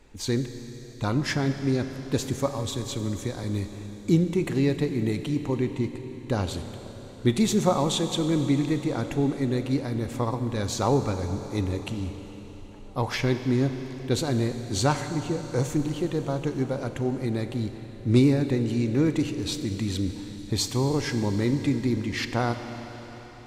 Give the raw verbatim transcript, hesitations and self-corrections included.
sind, dann scheint mir, dass die Voraussetzungen für eine integrierte Energiepolitik da sind. Mit diesen Voraussetzungen bildet die Atomenergie eine Form der sauberen Energie. Auch scheint mir, dass eine sachliche, öffentliche Debatte über Atomenergie mehr denn je nötig ist in diesem historischen Moment, in dem die Staaten